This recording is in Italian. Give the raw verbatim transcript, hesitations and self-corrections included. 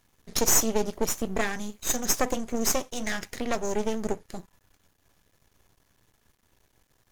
successive di questi brani sono state incluse in altri lavori del gruppo.